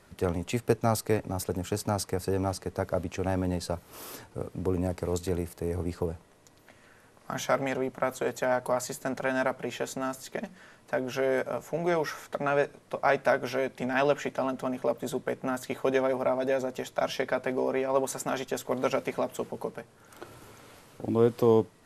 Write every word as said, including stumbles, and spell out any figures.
či v pätnástke, následne v šestnástke a v sedemnástke, tak, aby čo najmenej sa boli nejaké rozdiely v tej jeho výchove. Pán Šarmír, vy pracujete ako asistent trénera pri šestnástke, takže funguje už v Trnave to aj tak, že tí najlepší talentovaní chlapci z ú pätnásť chodevajú hrávať aj za tie staršie kategórie, alebo sa snažíte skôr držať tých chlapcov pokope? Ono je to